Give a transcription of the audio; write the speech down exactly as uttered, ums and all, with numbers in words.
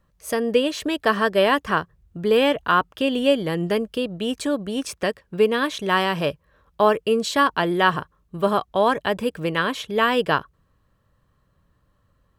संदेश में कहा गया था, ब्लेयर आपके लिए लंदन के बीचों बीच तक विनाश लाया है और इंशा अल्लाह वह और अधिक विनाश लाएगा।